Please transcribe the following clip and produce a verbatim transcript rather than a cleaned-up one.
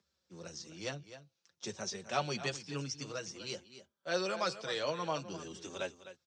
η Βραζιλία και θα σε κάνω υπεύθυνον στη Βραζιλία. Εδώ ρε μας τρία, όνομα του Θεού στη Βραζιλία.